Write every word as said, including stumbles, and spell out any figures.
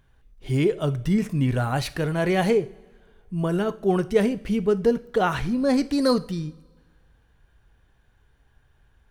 हे अगदीच निराश करणारे आहे. मला कोणत्याही फीबद्दल काही माहिती नव्हती.